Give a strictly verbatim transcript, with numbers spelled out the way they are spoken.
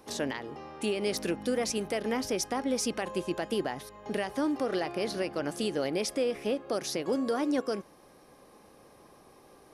personal. Tiene estructuras internas estables y participativas, razón por la que es reconocido en este eje por segundo año con